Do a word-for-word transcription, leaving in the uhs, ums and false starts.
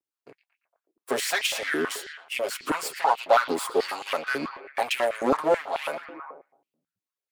For six years, he was principal of Bible school in London, and during World War One,